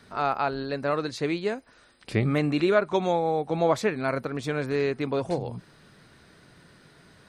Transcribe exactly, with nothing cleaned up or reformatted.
a, al entrenador del Sevilla. ¿Sí? Mendilibar, ¿cómo, ¿cómo va a ser en las retransmisiones de tiempo de juego?